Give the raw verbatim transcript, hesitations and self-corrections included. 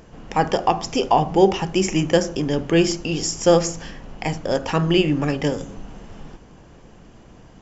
but the honesty of both parties leaders in the embrace each serves as a timely reminder